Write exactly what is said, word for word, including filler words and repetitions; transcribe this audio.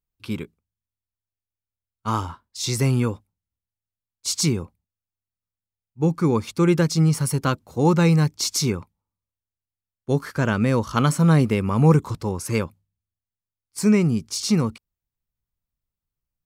きる。ああ、自然よ。父よ。僕を独り立ちにさせた広大な父よ。僕から目を離さないで守ることをせよ。常に父の